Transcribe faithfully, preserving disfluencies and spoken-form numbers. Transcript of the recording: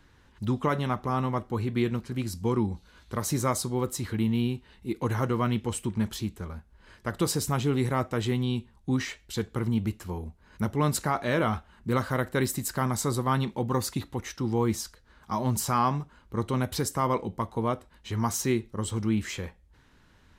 Důkladně naplánovat pohyby jednotlivých sborů, trasy zásobovacích linií i odhadovaný postup nepřítele. Takto se snažil vyhrát tažení už před první bitvou. Napoleonská éra byla charakteristická nasazováním obrovských počtů vojsk a on sám proto nepřestával opakovat, že masy rozhodují vše.